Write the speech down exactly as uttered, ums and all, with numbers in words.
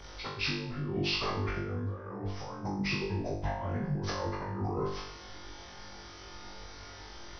Especially if you'll scout here and there or find groups of local pine without undergrowth.